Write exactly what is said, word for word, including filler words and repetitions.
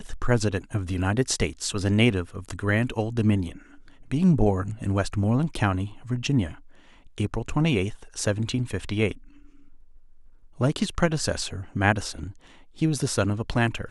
fifth President of the United States was a native of the Grand Old Dominion, being born in Westmoreland County, Virginia, April twenty-eighth, seventeen fifty-eight. Like his predecessor, Madison, he was the son of a planter.